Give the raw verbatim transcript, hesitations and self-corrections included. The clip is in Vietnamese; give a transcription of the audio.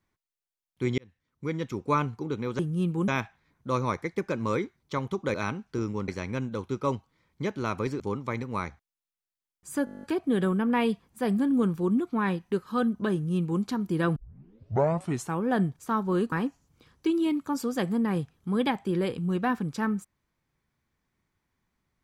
Tuy nhiên, nguyên nhân chủ quan cũng được nêu ra, đòi hỏi cách tiếp cận mới trong thúc đẩy án từ nguồn giải ngân đầu tư công, nhất là với dự vốn vay nước ngoài. Sơ kết nửa đầu năm nay, giải ngân nguồn vốn nước ngoài được hơn bảy nghìn bốn trăm tỷ đồng, ba phẩy sáu lần so với ngoái. Tuy nhiên, con số giải ngân này mới đạt tỷ lệ mười ba phần trăm.